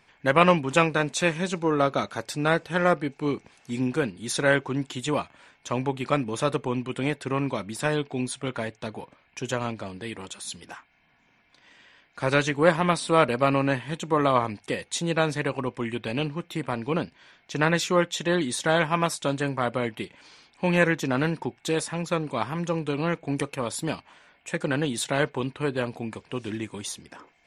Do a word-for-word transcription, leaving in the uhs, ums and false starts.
레바논 무장단체 헤즈볼라가 같은 날 텔아비브 인근 이스라엘 군 기지와 정보기관 모사드 본부 등의 드론과 미사일 공습을 가했다고 주장한 가운데 이루어졌습니다. 가자 지구의 하마스와 레바논의 헤즈볼라와 함께 친이란 세력으로 분류되는 후티 반군은 지난해 시월 칠일 이스라엘 하마스 전쟁 발발 뒤 홍해를 지나는 국제 상선과 함정 등을 공격해왔으며 최근에는 이스라엘 본토에 대한 공격도 늘리고 있습니다.